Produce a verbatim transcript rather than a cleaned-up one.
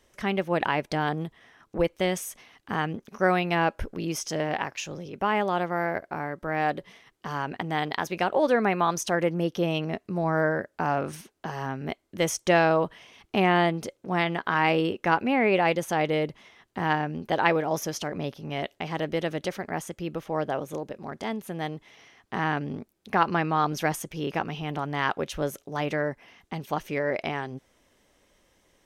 kind of what I've done with this. Um, growing up, we used to actually buy a lot of our, our bread. Um, and then as we got older, my mom started making more of um, this dough. And when I got married, I decided um, that I would also start making it. I had a bit of a different recipe before that was a little bit more dense, and then um, got my mom's recipe, got my hand on that, which was lighter and fluffier and